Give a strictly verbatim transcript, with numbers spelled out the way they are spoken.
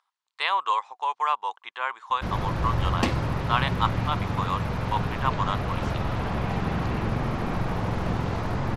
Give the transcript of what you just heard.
তেওঁ দৰ্শকৰ পৰা বক্তৃতাৰ বিষয়ে আমন্ত্ৰণ জনাই তাৰে আঠটা বিষয়ত বক্তৃতা প্ৰদান কৰিছিল।